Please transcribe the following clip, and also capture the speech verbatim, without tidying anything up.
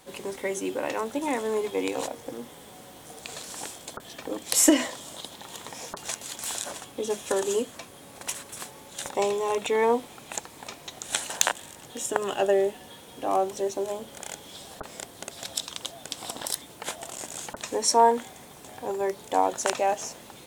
looking crazy, but I don't think I ever made a video of them. Oops. Here's a Furby thing that I drew. There's some other dogs or something. This one, other dogs, I guess.